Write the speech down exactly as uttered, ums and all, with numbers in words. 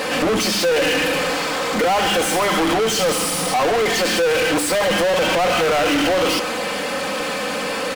učite, gradite svoju budućnost, a uvijek ćete u svemu tome partnera i podršku.